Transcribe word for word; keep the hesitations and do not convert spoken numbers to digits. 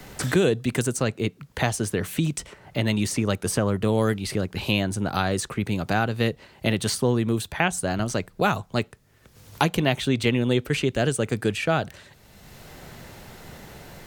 good because it's like it passes their feet, and then you see like the cellar door, and you see like the hands and the eyes creeping up out of it, and it just slowly moves past that. And I was like, wow, like I can actually genuinely appreciate that as like a good shot.